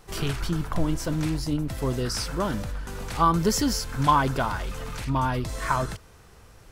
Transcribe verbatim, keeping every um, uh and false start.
K P points I'm using for this run. Um, this is my guide, my how